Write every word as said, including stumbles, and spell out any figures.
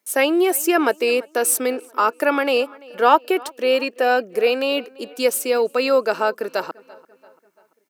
सैन्यस्य मते तस्मिन् आक्रमणे रॉकेट् प्रेरित ग्रेनेड् इत्यस्य उपयोगः कृतः।